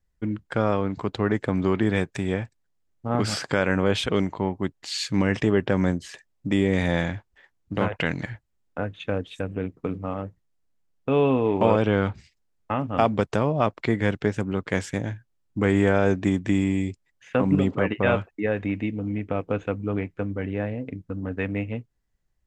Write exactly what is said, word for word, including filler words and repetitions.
उनका उनको थोड़ी कमजोरी रहती है। हाँ हाँ। उस कारणवश उनको कुछ मल्टीविटामिन्स दिए हैं अ- डॉक्टर ने। अच्छा अच्छा, बिल्कुल हाँ। तो अ, और अ, हाँ हाँ। आप बताओ, आपके घर पे सब लोग कैसे हैं? भैया, दीदी, सब मम्मी लोग बढ़िया, पापा? भैया दीदी मम्मी पापा सब लोग एकदम बढ़िया है, एकदम मजे में है।